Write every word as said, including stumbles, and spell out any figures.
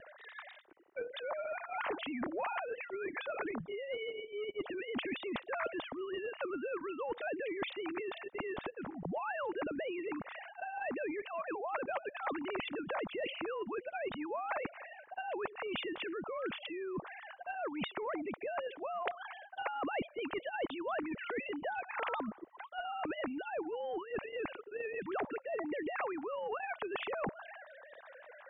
interesting stuff. It's really some of the results I know you're seeing is, is wild and amazing. Uh, I know you're talking a lot about the combination of Digest Shield with I G Y, uh, with patients in regards to uh, restoring the gut as well. Um, I think it's I G Y nutrition dot com. Um, and I will, if, if, if we don't put that in there now, we will after the show.